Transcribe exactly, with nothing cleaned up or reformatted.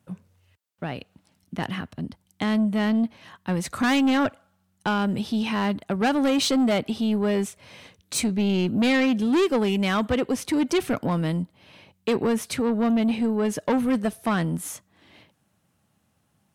Right. That happened. And then I was crying out. Um, he had a revelation that he was to be married legally now, but it was to a different woman. It was to a woman who was over the funds.